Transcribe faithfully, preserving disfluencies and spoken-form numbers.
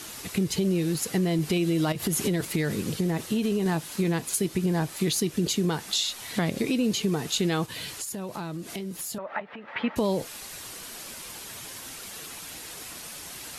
continues, and then daily life is interfering. You're not eating enough. You're not sleeping enough. You're sleeping too much. Right. You're eating too much, you know. So, um, and so I think people